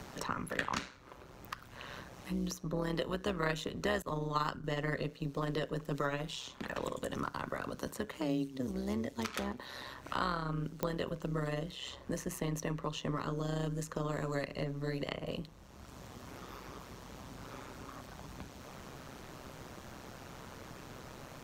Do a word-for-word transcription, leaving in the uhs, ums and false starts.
time for y'all. And just blend it with the brush. It does a lot better if you blend it with the brush. Got a little bit in my eyebrow, but that's okay. You can just blend it like that. Um, blend it with the brush. This is Sandstone Pearl Shimmer. I love this color. I wear it every day.